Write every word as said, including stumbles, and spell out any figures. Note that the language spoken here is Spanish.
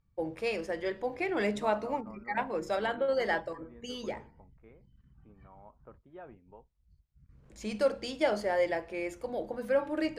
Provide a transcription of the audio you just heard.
Ponqué, o sea, yo el ponqué no le echo No, no, atún, no, ¿qué no, carajo? Estoy no lo hablando de estoy la entendiendo con el tortilla. ponqué, sino tortilla Bimbo. Sí, tortilla, o sea, de la que es como, como si fuera un burrito.